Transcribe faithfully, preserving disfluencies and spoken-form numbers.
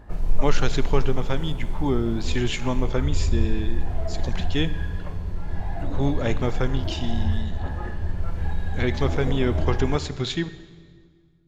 Moi, je suis assez proche de ma famille, du coup, euh, si je suis loin de ma famille, c'est c'est compliqué. Du coup, avec ma famille qui... Avec ma famille euh, proche de moi, c'est possible.